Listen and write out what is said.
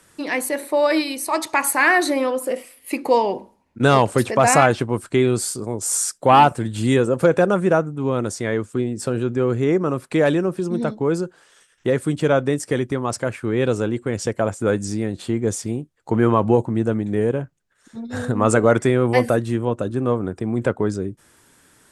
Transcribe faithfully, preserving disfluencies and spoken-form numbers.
Aí você foi só de passagem ou você ficou Não, foi de hospedado? passagem, tipo, eu fiquei uns, uns quatro dias. Foi até na virada do ano, assim. Aí eu fui em São João del Rei, mas não fiquei ali, não fiz muita Uhum. coisa. E aí fui em Tiradentes, que ali tem umas cachoeiras ali, conheci aquela cidadezinha antiga, assim. Comi uma boa comida mineira. Mas Hum. agora eu tenho Mas vontade de voltar de novo, né? Tem muita coisa aí.